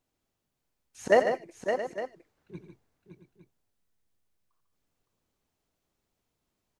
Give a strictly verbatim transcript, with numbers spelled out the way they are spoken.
Sério? Sério? Sério?